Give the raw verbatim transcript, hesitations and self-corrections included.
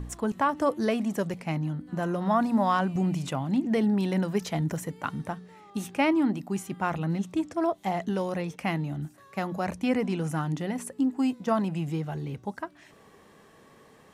Ascoltato Ladies of the Canyon, dall'omonimo album di Joni del millenovecentosettanta. Il canyon di cui si parla nel titolo è Laurel Canyon, che è un quartiere di Los Angeles in cui Joni viveva all'epoca